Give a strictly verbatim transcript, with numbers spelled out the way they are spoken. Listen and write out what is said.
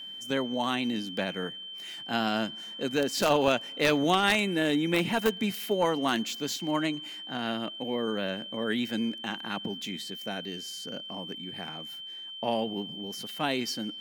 Their wine is better. Uh, the, so uh, uh, wine, uh, you may have it before lunch this morning, uh, or uh, or even uh, apple juice if that is uh, all that you have. All will, will suffice, and